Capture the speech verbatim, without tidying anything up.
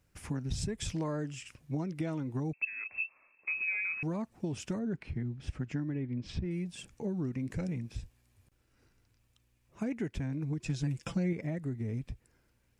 For the six large one-gallon grow Rockwool starter cubes for germinating seeds or rooting cuttings. Hydroton, which is a clay aggregate,